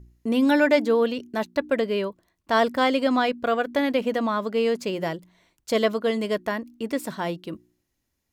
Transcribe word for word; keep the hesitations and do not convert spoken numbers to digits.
നിങ്ങളുടെ ജോലി നഷ്ടപ്പെടുകയോ താൽക്കാലികമായി പ്രവർത്തനരഹിതമാവുകയോ ചെയ്താൽ, ചെലവുകൾ നികത്താൻ ഇത് സഹായിക്കും.